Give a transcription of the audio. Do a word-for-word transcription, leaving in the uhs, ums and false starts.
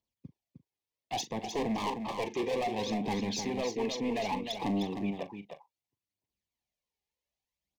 Es pot formar a partir de la desintegració d'alguns minerals, com l'albita.